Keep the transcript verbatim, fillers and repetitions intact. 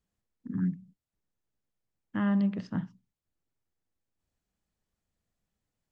Hı. Ha, ne güzel.